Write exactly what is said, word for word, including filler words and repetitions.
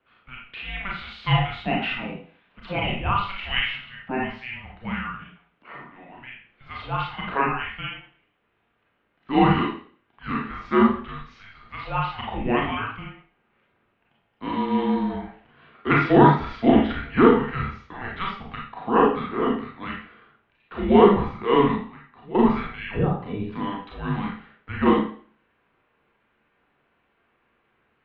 The team is just so dysfunctional. It's one of the worst situations we've probably seen with a player in, I don't know, I mean, is this worse than the Kyrie thing? Oh yeah, yeah, because that, that's, is this worse than the Kawhi Leonard thing? Uh, as far as dysfunction, yeah, because, I mean, just with the crap that happened, like, Kawhi was out of, like, Kawhi was in New York the whole time, to where, like, they got